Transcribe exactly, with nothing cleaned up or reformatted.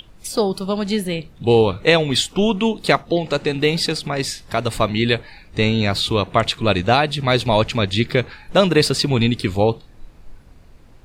solto, vamos dizer. Boa. É um estudo que aponta tendências, mas cada família tem a sua particularidade. Mais uma ótima dica da Andressa Simonini, que volta